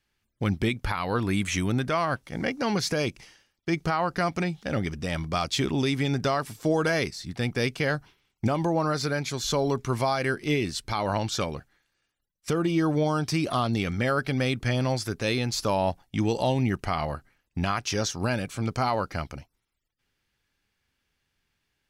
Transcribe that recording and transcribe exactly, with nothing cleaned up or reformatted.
when big power leaves you in the dark. And make no mistake, big power company, they don't give a damn about you. It'll leave you in the dark for four days. You think they care? Number one residential solar provider is Power Home Solar. thirty-year warranty on the American-made panels that they install. You will own your power, not just rent it from the power company.